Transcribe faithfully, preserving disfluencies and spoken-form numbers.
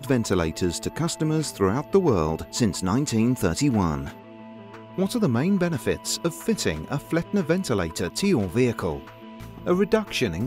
ventilators to customers throughout the world since nineteen thirty-one. What are the main benefits of fitting a Flettner ventilator to your vehicle? A reduction in